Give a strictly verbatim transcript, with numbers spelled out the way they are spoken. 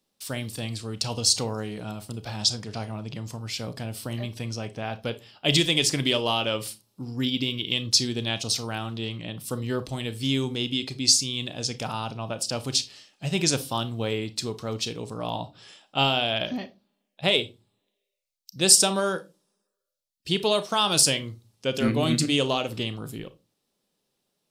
frame things where we tell the story uh, from the past. I think they're talking about the Game Informer show, kind of framing okay. things like that. But I do think it's going to be a lot of reading into the natural surrounding, and from your point of view, maybe it could be seen as a god and all that stuff, which I think is a fun way to approach it overall. Uh, okay. Hey, this summer, people are promising that there are mm-hmm. going to be a lot of game reveal.